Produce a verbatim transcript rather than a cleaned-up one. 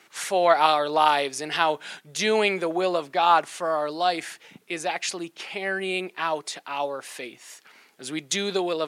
for our lives, and how doing the will of God for our life is actually carrying out our faith. As we do the will of